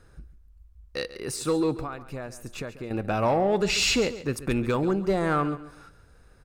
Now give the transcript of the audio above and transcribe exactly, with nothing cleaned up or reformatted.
a solo podcast to check in about all the shit that's been going down